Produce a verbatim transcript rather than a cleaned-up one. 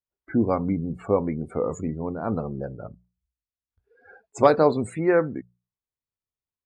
pyramidenförmigen Veröffentlichungen in anderen Ländern. zweitausendvier